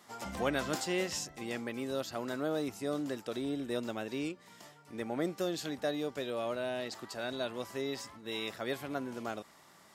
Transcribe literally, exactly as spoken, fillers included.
Buenas noches y bienvenidos a una nueva edición del Toril de Onda Madrid. De momento en solitario, pero ahora escucharán las voces de Javier Fernández de Mar.